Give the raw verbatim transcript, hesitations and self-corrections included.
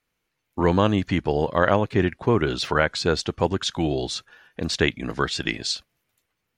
Romani people are allocated quotas for access to public schools and state universities.